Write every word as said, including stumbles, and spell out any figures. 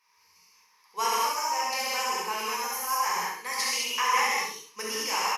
Wali Kota Banjarbaru, Kalimantan Selatan, Najmi Adani, meninggal